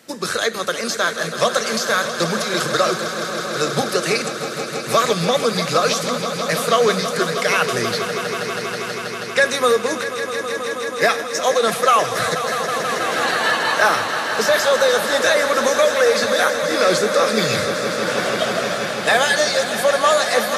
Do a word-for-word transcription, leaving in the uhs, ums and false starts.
Goed begrijpen wat erin staat. En wat erin staat, dat moeten jullie gebruiken. En dat boek dat heet Waarom mannen niet luisteren en vrouwen niet kunnen kaart lezen. Kent iemand dat boek? Ja, het is altijd een vrouw. Ja, dan zegt ze wel tegen een vriend, hé, je moet het boek ook lezen. Maar ja, die luistert toch niet. Nee, maar voor de mannen...